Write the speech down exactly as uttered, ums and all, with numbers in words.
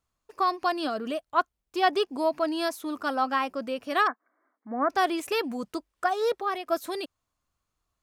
कम्पनीहरूले अत्यधिक गोपनीय शुल्क लगाएको देखेर म त रिसले भुतुक्कै परेको छु नि।